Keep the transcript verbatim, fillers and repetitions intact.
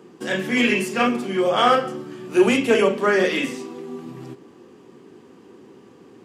and feelings come to your heart, the weaker your prayer is.